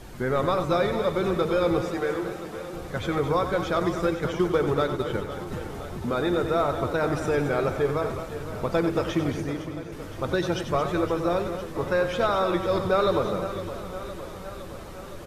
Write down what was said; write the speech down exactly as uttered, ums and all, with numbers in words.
במאמר זין רבנו מדבר על נושאים אלו, כאשר מבואר כאן שעם ישראל קשור באמונה הקדושה. מעניין לדעת מתי עם ישראל מעל הטבע, מתי מתרחשים ניסים, מתי יש השפעה של המזל, מתי אפשר להתעלות מעל המזל.